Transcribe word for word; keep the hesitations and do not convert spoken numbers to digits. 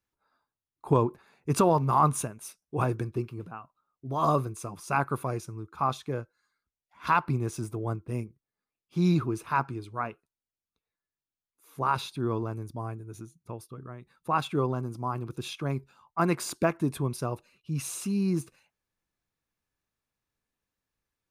Quote, "It's all nonsense, what I've been thinking about. Love and self-sacrifice and Lukashka. Happiness is the one thing. He who is happy is right." Flashed through Olenin's mind, and this is Tolstoy, right? Flashed through Olenin's mind, and with a strength unexpected to himself, he seized